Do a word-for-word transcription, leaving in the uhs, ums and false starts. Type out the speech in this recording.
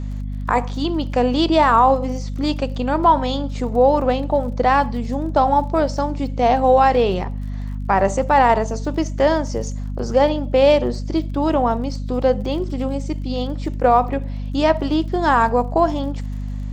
A química Líria Alves explica que normalmente o ouro é encontrado junto a uma porção de terra ou areia. Para separar essas substâncias, os garimpeiros trituram a mistura dentro de um recipiente próprio e aplicam a água corrente